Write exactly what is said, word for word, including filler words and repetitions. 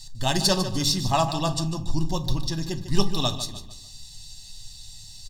গাড়ি চালক বেশি ভাড়া তোলার জন্য ঘুরপথ ধরছে দেখে বিরক্ত লাগছিল।